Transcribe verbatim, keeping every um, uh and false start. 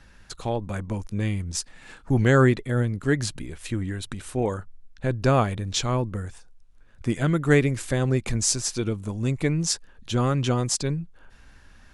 called by both names, who married Erin Grigsby a few years before, had died in childbirth. The emigrating family consisted of the Lincolns, John Johnston,